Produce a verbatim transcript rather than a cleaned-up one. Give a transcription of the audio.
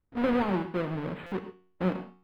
另外一个模式。嗯，